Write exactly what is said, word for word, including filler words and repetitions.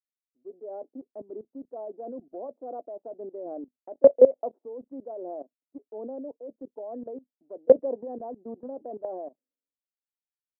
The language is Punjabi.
ਵਿਦਿਆਰਥੀ ਅਮਰੀਕੀ ਕਾਲਜਾਂ ਨੂੰ ਬਹੁਤ ਸਾਰਾ ਪੈਸਾ ਦਿੰਦੇ ਹਨ ਅਤੇ ਇਹ ਅਫਸੋਸ ਦੀ ਗੱਲ ਹੈ ਕਿ ਉਹਨਾਂ ਨੂੰ ਇਹ ਚੁਕਾਉਣ ਲਈ ਵੱਡੇ ਕਰਜ਼ਿਆਂ ਨਾਲ ਜੂਝਣਾ ਪੈਂਦਾ ਹੈ।